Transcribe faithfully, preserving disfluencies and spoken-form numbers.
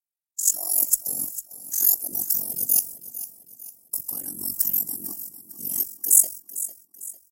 創薬とハーブの香りで心も体もリラックス。